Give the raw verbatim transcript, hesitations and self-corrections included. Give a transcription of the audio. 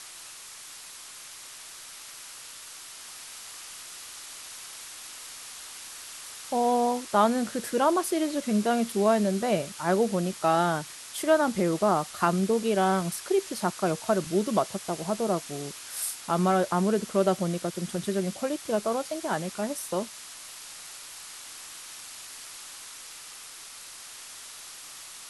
어, 나는 그 드라마 시리즈 굉장히 좋아했는데, 알고 보니까 출연한 배우가 감독이랑 스크립트 작가 역할을 모두 맡았다고 하더라고. 아마, 아무래도 그러다 보니까 좀 전체적인 퀄리티가 떨어진 게 아닐까 했어.